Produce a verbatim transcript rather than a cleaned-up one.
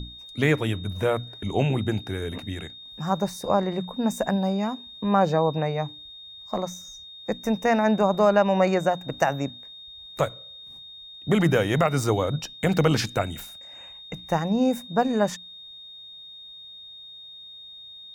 ليه طيب بالذات الأم والبنت الكبيرة؟ هذا السؤال اللي كنا سألنا إياه ما جاوبنا إياه. خلص التنتين عنده هذول مميزات بالتعذيب. طيب بالبداية بعد الزواج إمتى بلش التعنيف؟ التعنيف بلش